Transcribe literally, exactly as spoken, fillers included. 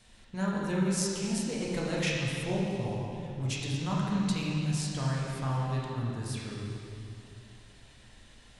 Now, there is scarcely a collection of folklore which does not contain a story founded on this rule.